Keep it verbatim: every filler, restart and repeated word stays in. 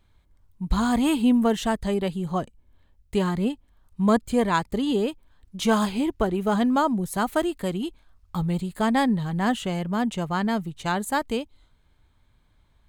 ભારે હિમવર્ષા થઈ રહી હોય ત્યારે મધ્યરાત્રિએ જાહેર પરિવહનમાં મુસાફરી કરી અમેરિકાના નાના શહેરમાં જવાના વિચાર સાથે